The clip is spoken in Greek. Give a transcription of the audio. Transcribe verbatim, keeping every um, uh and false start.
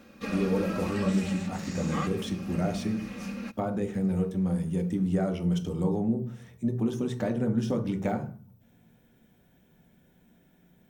ή όλα τα χρόνια μου έχει αφιταμετεύσει, κουράσει. Πάντα είχα ένα ερώτημα γιατί βιάζομαι στο λόγο μου. Είναι πολλές φορές καλύτερα να μιλήσω αγγλικά